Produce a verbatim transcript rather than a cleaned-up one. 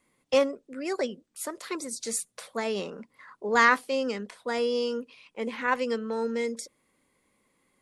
And really, sometimes it's just playing, laughing and playing and having a moment